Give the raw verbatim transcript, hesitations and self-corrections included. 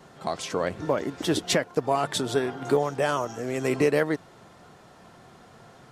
Cox Troy. Well, just check the boxes going down. I mean, they did everything.